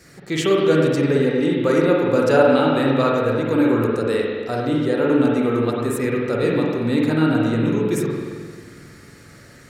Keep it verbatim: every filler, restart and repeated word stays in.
ಕಿಶೋರ್ಗಂಜ್ ಜಿಲ್ಲೆಯಲ್ಲಿ ಭೈರಬ್ ಬಜಾರ್ನ ಮೇಲ್ಭಾಗದಲ್ಲಿ ಕೊನೆಗೊಳ್ಳುತ್ತದೆ, ಅಲ್ಲಿ ಎರಡು ನದಿಗಳು ಮತ್ತೆ ಸೇರುತ್ತವೆ ಮತ್ತು ಮೇಘನಾ ನದಿಯನ್ನು ರೂಪಿಸುತ್ತವೆ.